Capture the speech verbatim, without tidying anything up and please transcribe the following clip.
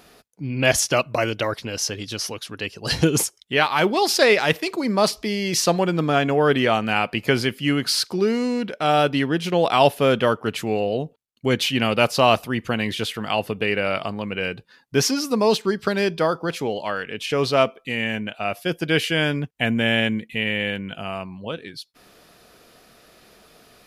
messed up by the darkness and he just looks ridiculous. Yeah, I will say, I think we must be somewhat in the minority on that, because if you exclude uh, the original Alpha Dark Ritual, which, you know, that saw three printings just from Alpha Beta Unlimited, this is the most reprinted Dark Ritual art. It shows up in uh, fifth edition, and then in, um, what is...